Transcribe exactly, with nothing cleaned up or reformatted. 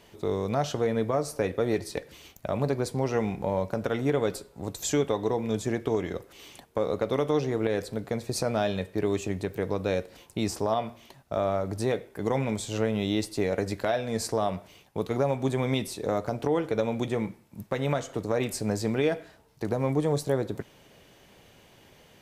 Наши военные базы стоять, поверьте, мы тогда сможем контролировать вот всю эту огромную территорию, которая тоже является многоконфессиональной, в первую очередь, где преобладает и ислам, где, к огромному сожалению, есть и радикальный ислам. Вот когда мы будем иметь контроль, когда мы будем понимать, что творится на земле, тогда мы будем выстраивать